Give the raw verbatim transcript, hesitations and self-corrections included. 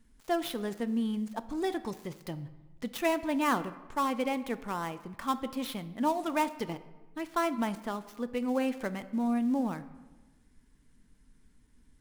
Socialism means a political system, the trampling out of private enterprise and competition and all the rest of it. I find myself slipping away from it more and more.